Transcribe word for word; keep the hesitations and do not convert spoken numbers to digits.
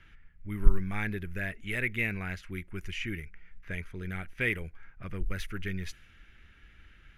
We were reminded of that yet again last week with the shooting, thankfully not fatal, of a West Virginia